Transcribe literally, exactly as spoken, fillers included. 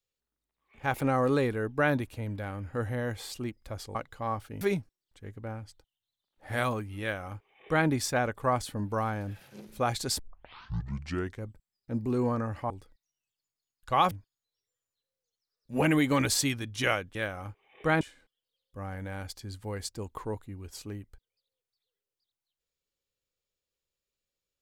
Half an hour later, Brandy came down, her hair sleep-tousled. Hot coffee. Coffee? Jacob asked. Hell yeah. Brandy sat across from Brian, flashed a sp- at Jacob, and blew on her hot. Coffee? When are we going to see the judge? Yeah. Brandy, Brian asked, his voice still croaky with sleep.